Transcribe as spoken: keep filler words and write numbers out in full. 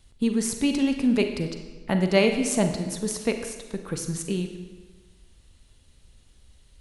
He was speedily convicted, and the day of his sentence was fixed for Christmas Eve.